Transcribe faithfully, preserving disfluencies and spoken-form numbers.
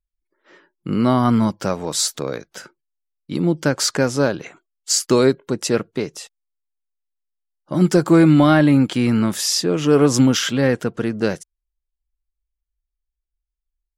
Но оно того стоит. Ему так сказали. Стоит потерпеть. Он такой маленький, но все же размышляет о предательстве.